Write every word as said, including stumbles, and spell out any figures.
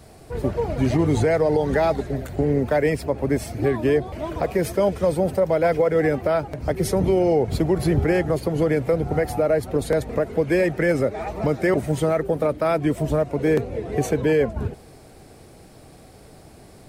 de juros zero alongado, com, com carência para poder se reerguer. A questão que nós vamos trabalhar agora e orientar, a questão do seguro-desemprego, nós estamos orientando como é que se dará esse processo para poder a empresa manter o funcionário contratado e o funcionário poder receber